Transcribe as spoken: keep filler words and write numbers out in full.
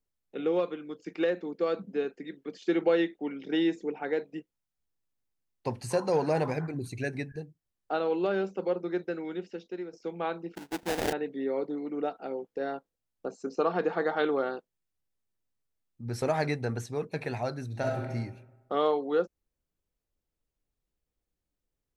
اللي هو بالموتوسيكلات وتقعد تجيب تشتري بايك والريس والحاجات دي. طب تصدق والله انا بحب الموتوسيكلات جدا. انا والله يا اسطى برضه جدا ونفسي اشتري، بس هم عندي في البيت يعني يعني بيقعدوا يقولوا لا وبتاع. بس بصراحة دي حاجة حلوة يعني. بصراحه جدا، بس بيقول لك الحوادث بتاعته كتير. اه ويا